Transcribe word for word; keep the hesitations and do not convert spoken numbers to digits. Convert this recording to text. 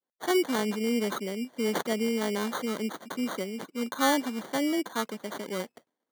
Sometimes an Englishman who was studying our national institutions would call and have a friendly talk with us at work.